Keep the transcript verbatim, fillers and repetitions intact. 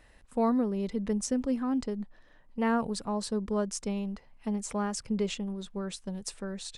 Formerly it had been simply haunted. Now it was also blood-stained, and its last condition was worse than its first.